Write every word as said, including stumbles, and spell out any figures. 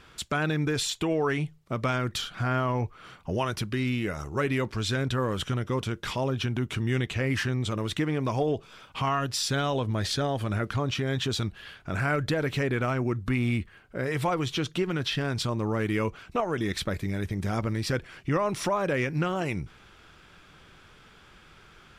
spanning this story about how I wanted to be a radio presenter, I was going to go to college and do communications, and I was giving him the whole hard sell of myself and how conscientious and, and how dedicated I would be uh, if I was just given a chance on the radio, not really expecting anything to happen. He said, "You're on Friday at nine.